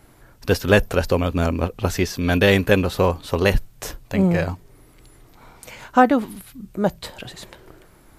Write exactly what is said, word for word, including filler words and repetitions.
desto lättare står man ut med rasism. Men det är inte ändå så, så lätt, tänker mm. jag. Har du mött rasism?